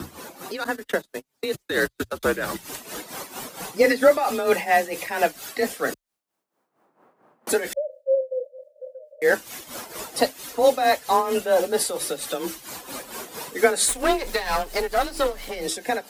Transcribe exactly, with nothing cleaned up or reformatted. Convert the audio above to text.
You don't have to trust me. See, it's there. It's just upside down. Yeah, this robot mode has a kind of different sort of here. T- pull back on the, the missile system. You're going to swing it down, and it's on this little hinge, so kind of